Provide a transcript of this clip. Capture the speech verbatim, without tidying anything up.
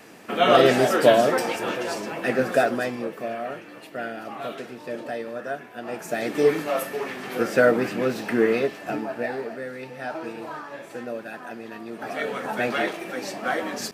My name is Paul. I just got my new car from Competition Toyota. I'm excited. The service was great. I'm very, very happy to know that I'm in a new car. Thank you.